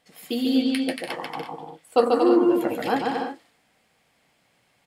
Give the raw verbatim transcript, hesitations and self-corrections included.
to feed the cow through the ferment.